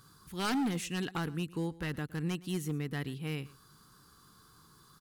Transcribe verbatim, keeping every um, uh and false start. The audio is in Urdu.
افغان نیشنل آرمی کو پیدا کرنے کی ذمہ داری ہے۔